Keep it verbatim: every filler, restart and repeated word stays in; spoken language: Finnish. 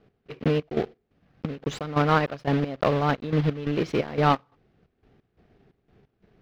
niin kuin, niin kuin sanoin aikaisemmin, että ollaan inhimillisiä ja